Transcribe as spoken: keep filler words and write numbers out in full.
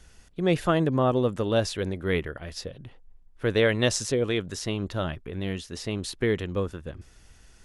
You may find a model of the lesser and the greater, I said, for they are necessarily of the same type, and there is the same spirit in both of them.